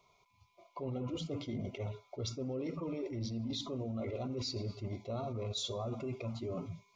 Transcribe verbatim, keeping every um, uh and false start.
Con la giusta chimica, queste molecole esibiscono una grande selettività verso altri cationi.